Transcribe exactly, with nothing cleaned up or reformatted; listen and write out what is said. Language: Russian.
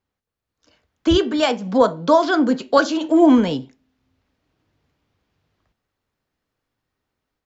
Ты, блядь, бот, должен быть очень умный.